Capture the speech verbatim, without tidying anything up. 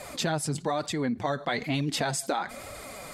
Chess is brought to you in part by aim chess dot com.